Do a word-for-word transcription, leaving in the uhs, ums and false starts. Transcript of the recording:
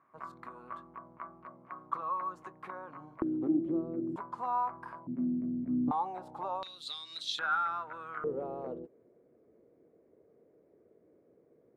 That's good. Close the curtain, unplug the clock. Hung his clothes on the shower rod.